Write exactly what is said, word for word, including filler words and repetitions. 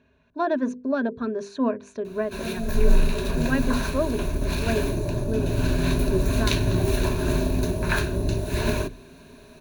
Blood of his blood upon the sword stood red beneath the earth. He wiped it slowly to the blade fluid to his side.